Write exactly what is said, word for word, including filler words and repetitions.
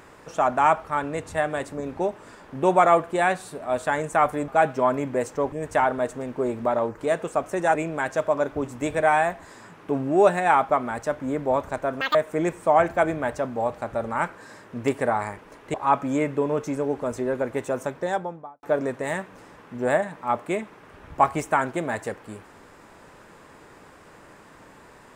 शादाब खान ने छः मैच में इनको दो बार आउट किया है। शाहीन आफरीदी का जॉनी बेस्टोक ने चार मैच में इनको एक बार आउट किया है। तो सबसे ज़्यादा मैचअप अगर कुछ दिख रहा है तो वो है आपका मैचअप, ये बहुत खतरनाक है। फिलिप सॉल्ट का भी मैचअप बहुत खतरनाक दिख रहा है। ठीक, आप ये दोनों चीज़ों को कंसीडर करके चल सकते हैं। अब हम बात कर लेते हैं जो है आपके पाकिस्तान के मैचअप की।